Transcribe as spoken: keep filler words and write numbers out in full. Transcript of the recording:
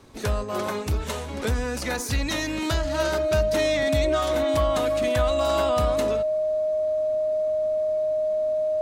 Yalan, özgəsinin məhəbbətin inanmaq yalan.